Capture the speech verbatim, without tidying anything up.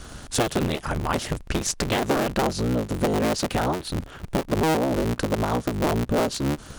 Certainly I might have pieced together a dozen of the various accounts and put them all into the mouth of one person,